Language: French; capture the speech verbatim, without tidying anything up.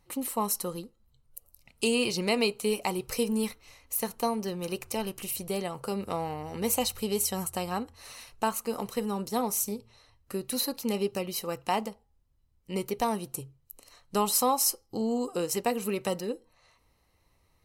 qu'une fois en story. Et j'ai même été allée prévenir certains de mes lecteurs les plus fidèles en, com- en message privé sur Instagram, parce qu'en prévenant bien aussi que tous ceux qui n'avaient pas lu sur Wattpad n'étaient pas invités. Dans le sens où, euh, c'est pas que je voulais pas d'eux,